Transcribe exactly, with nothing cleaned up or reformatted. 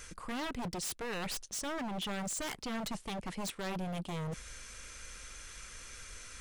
The crowd had dispersed. Solomon John sat down to think of his writing again.